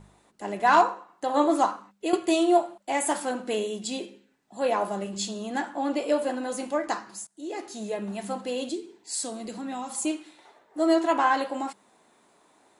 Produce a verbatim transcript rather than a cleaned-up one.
Tá legal? Então vamos lá. Eu tenho essa fanpage Royal Valentina, onde eu vendo meus importados. E aqui a minha fanpage, Sonho de Home Office, do meu trabalho como